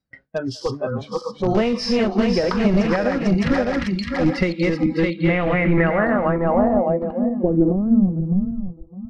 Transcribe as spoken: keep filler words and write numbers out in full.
So Lance and Lee get together, together, you take it, you take male, female, male, male, male, male, male,